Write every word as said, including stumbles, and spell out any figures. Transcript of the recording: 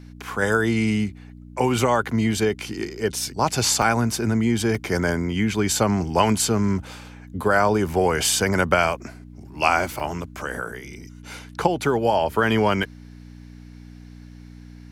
prairie Ozark music. It's lots of silence in the music and then usually some lonesome, growly voice singing about life on the prairie. Colter Wall, for anyone